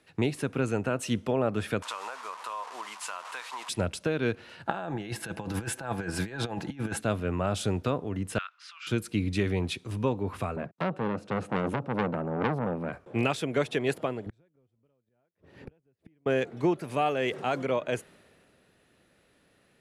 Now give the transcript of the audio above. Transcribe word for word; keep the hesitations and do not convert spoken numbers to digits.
Miejsce prezentacji pola doświadczalnego to ulica Techniczna cztery, a miejsce pod wystawy zwierząt i wystawy maszyn to ulica Suszyckich dziewięć w Boguchwale. A teraz czas na zapowiadaną rozmowę. Naszym gościem jest pan Grzegorz Brodziak, prezes firmy Good Valley Agro S.